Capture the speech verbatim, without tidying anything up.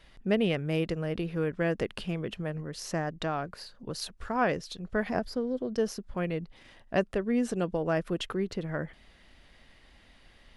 Many a maiden lady who had read that Cambridge men were sad dogs was surprised and perhaps a little disappointed at the reasonable life which greeted her.